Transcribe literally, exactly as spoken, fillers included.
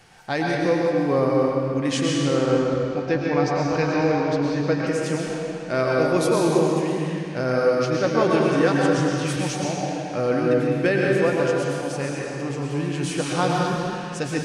À une époque où, euh, où les choses euh, comptaient pour l'instant présent et où on ne se posait pas de questions, euh, on reçoit aujourd'hui, euh, je n'ai pas peur de le dire, je le dis franchement, euh, l'une des plus belles voix de la chanson française. Aujourd'hui, je suis ravi, ça fait